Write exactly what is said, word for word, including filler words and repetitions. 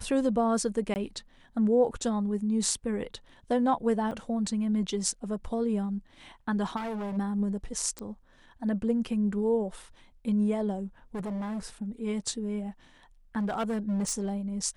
through the bars of the gate, and walked on with new spirit, though not without haunting images of Apollyon, and a highwayman with a pistol, and a blinking dwarf in yellow with a mouth from ear to ear, and other miscellanies,